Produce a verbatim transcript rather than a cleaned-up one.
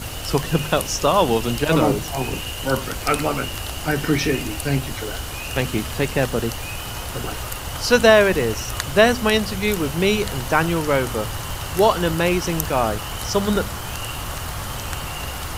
talking about Star Wars and Jedi. Oh, Star Wars. Perfect. I love it. I appreciate you. Thank you for that. Thank you. Take care, buddy. Bye-bye. So there it is. There's my interview with me and Daniel Roeber. What an amazing guy. Someone that